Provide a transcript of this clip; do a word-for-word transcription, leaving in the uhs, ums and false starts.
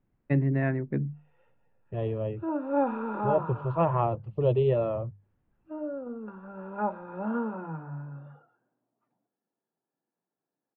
كان هنا يعني وكده. ايوه ايوه. مواقف بصراحة الطفولة دي.